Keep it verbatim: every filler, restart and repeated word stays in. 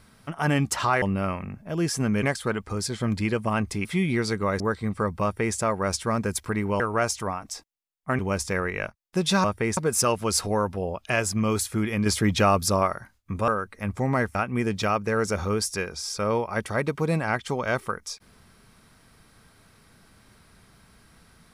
an entire known, at least in the mid. Next Reddit post is from Dita Von T. A few years ago, I was working for a buffet-style restaurant that's pretty well a restaurant in the West area. The job itself was horrible, as most food industry jobs are. But and for my got me the job there as a hostess, so I tried to put in actual efforts.